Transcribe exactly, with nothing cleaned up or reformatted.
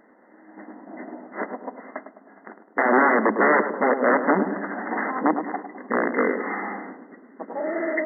Now the door is quite open. Very good.